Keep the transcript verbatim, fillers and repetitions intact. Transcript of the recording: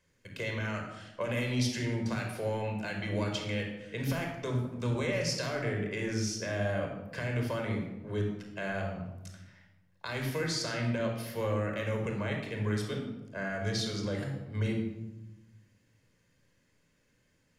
it came out on any streaming platform, I'd be watching it. In fact, the the way I started is uh, kind of funny. With um, I first signed up for an open mic in Brisbane. Uh, this was like mid